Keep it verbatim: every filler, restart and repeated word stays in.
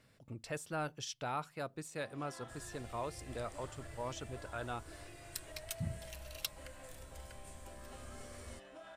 Und Tesla stach ja bisher immer so ein bisschen raus in der Autobranche mit einer